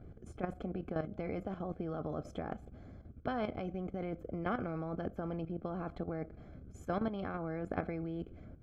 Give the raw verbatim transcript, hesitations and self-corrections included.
stress can be good. There is a healthy level of stress. But I think that it's not normal that so many people have to work so many hours every week